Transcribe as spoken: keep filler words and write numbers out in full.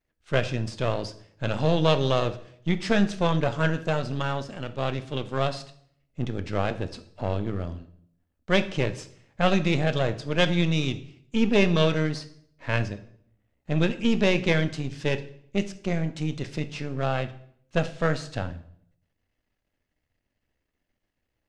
fresh installs, and a whole lot of love, you transformed one hundred thousand miles and a body full of rust into a drive that's all your own. Brake kits, L E D headlights, whatever you need, eBay Motors has it. And with eBay Guaranteed Fit, it's guaranteed to fit your ride the first time.